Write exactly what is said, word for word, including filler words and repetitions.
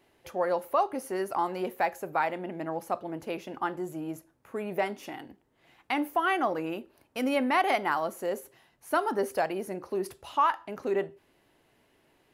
tutorial focuses on the effects of vitamin and mineral supplementation on disease prevention. And finally, in the meta-analysis, some of the studies include, pot, included